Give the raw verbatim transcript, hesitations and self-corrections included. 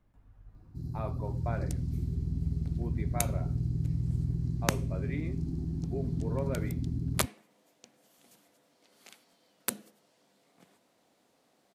El compare, botifarra, el padrí, un porró de vi.